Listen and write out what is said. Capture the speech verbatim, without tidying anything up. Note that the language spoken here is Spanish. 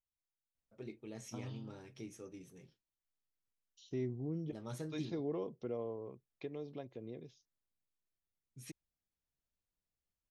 película así animada que Ah, hizo Disney. según yo, La más estoy antigua. seguro, pero ¿qué no es Blancanieves?